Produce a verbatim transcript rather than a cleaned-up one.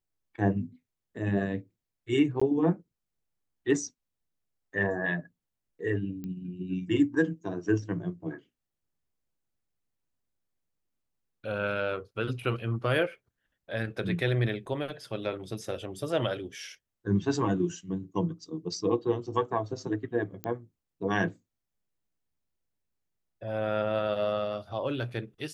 كان آآ إيه هو اسم آآ الleader بتاع Ziltrum Empire؟ آآ Ziltrum Empire أنت إمم. بتتكلم من الcomics والّا المسلسل؟ عشان المسلسل ما قالوش. المسلسل ما قالوش، من الcomics آه، بس لو أنت لو أنت اتفرجت على المسلسل أكيد هيبقى فاهم، هتبقى عارف. آآ هاقول لك كان اسم